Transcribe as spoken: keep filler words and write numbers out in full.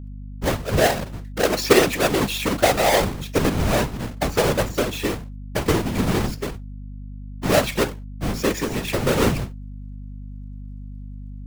Para você, antigamente tinha um canal de televisão, passava bastante conteúdo de música. Eu acho que, não sei se existe até hoje.